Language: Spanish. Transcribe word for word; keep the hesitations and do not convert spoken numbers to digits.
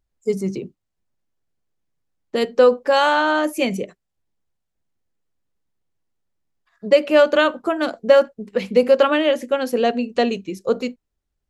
Sí, sí, sí. Te toca ciencia. ¿De qué otra, cono- de, de qué otra manera se conoce la amigdalitis? Oti-